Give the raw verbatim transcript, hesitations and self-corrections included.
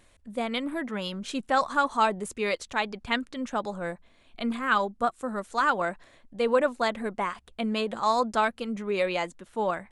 Then in her dream, she felt how hard the spirits tried to tempt and trouble her, and how, but for her flower, they would have led her back and made all dark and dreary as before.